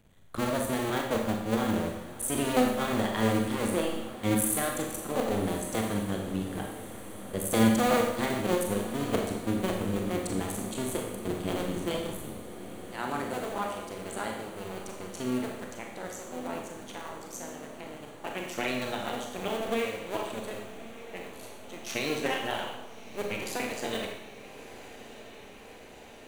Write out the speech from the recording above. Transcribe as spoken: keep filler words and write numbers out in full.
Congressman Michael Capuano, City Year founder Alan Casey, and Celtics co-owner Stephen Pagwika. The senatorial candidates were eager to prove their commitment to Massachusetts and Kennedy's legacy. Now, I want to go to Washington because I think we need to continue to protect our civil rights and the challenge of Senator Kennedy. I've been trained in the House to know the way of Washington, and to change that now would be to say to Senator